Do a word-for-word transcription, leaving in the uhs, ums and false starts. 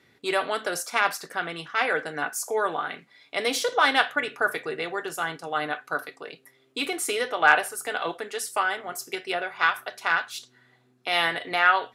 You don't want those tabs to come any higher than that score line. And they should line up pretty perfectly. They were designed to line up perfectly. You can see that the lattice is going to open just fine once we get the other half attached. And now